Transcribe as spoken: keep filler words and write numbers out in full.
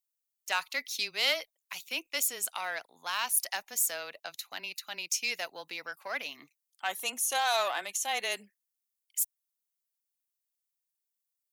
Doctor Cubit, I think this is our last episode of twenty twenty-two that we'll be recording. I think so. I'm excited.